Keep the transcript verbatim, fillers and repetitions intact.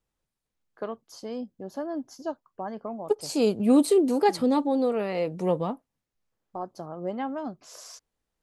그렇지. 요새는 진짜 많이 그런 것 같아. 그치? 요즘 누가 응, 전화번호를 물어봐? 맞아. 왜냐면